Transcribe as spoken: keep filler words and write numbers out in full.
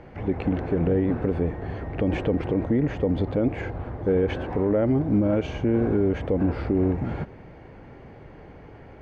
daquilo que a lei prevê. Portanto, estamos tranquilos, estamos atentos a este problema, mas estamos